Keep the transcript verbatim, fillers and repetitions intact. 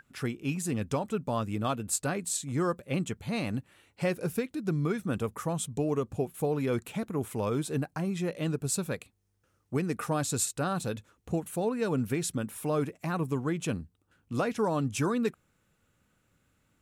Monetary easing adopted by the United States, Europe and Japan have affected the movement of cross-border portfolio capital flows in Asia and the Pacific. When the crisis started, portfolio investment flowed out of the region. Later on during the